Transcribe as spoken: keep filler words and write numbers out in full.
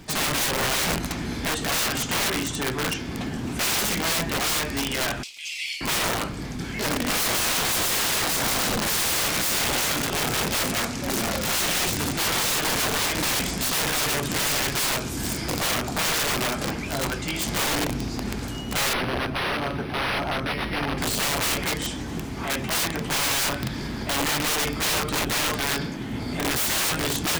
Just got some stories, tubers. First, you're going to have the uh, of a teaspoon of the uh, mixed in with the salt shakers and plant the plant and then let it grow to the builder. And the sound is